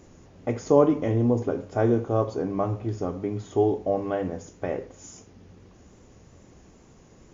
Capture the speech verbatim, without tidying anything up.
exotic animals like tiger cubs and monkeys are being sold online as pets